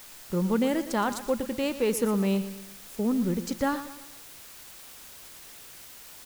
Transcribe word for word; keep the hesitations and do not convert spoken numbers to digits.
ரொம்ப நேரம் சார்ஜ் போட்டுக்கிட்டே பேசுறோமே, போன் வெடிச்சிட்டா?